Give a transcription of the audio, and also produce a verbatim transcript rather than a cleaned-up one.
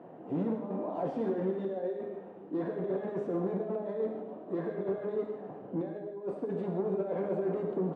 ही अशी राहिलेली आहे. एका ठिकाणी संविधान आहे, एका ठिकाणी न्याय व्यवस्थेची बूज राखण्यासाठी